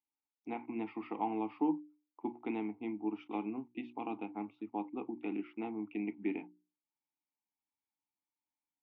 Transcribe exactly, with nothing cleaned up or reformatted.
Нәкъ менә шушы аңлашу күп кенә мөһим бурычларның тиз арада һәм сыйфатлы үтәлешенә мөмкинлек бирә.